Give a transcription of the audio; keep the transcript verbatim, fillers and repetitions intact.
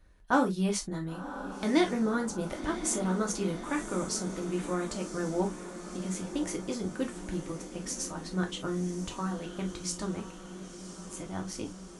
Oh yes, Mummy. And that reminds me that Papa said I must eat a cracker or something before I take my walk, because he thinks it isn't good for people to exercise much on an entirely empty stomach, said Elsie.